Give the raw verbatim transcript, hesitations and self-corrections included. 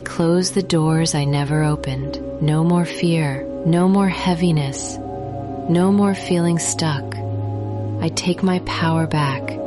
Close the doors I never opened. No more fear, no more heaviness, no more feeling stuck. I take my power back.